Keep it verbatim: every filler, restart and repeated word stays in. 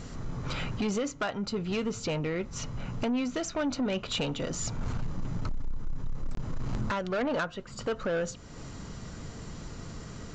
Use this button to view the standards, and use this one to make changes. Add learning objects to the playlist